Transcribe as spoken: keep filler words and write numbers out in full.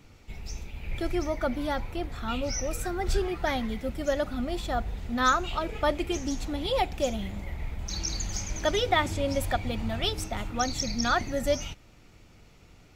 क्योंकि वो कभी आपके भावों को समझ ही नहीं पाएंगे, क्योंकि वो लोग हमेशा नाम और पद के बीच में ही अटके रहेंगे। Kabir Das in this couplet narrates that one should not visit